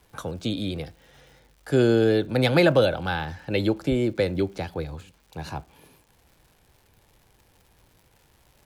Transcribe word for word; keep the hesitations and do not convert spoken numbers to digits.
ของ จี อี เนี่ยคือมันยังไม่ระเบิดออกมาในยุคที่เป็นยุคแจ็คเวลช์นะครับ